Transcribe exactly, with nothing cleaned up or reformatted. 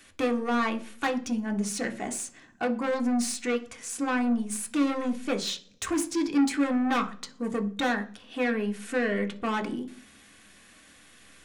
They lie fighting on the surface, a golden-streaked, slimy, scaly fish twisted into a knot with a dark, hairy, furred body.